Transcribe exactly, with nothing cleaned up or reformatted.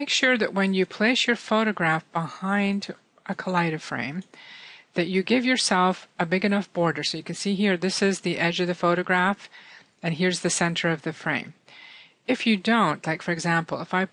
Make sure that when you place your photograph behind a Kaleido frame, that you give yourself a big enough border. So you can see here, this is the edge of the photograph, and here's the center of the frame. If you don't, like for example, if I